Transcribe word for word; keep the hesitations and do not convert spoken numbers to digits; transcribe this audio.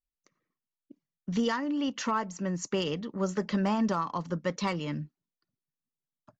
The only tribesman spared was the commander of the battalion.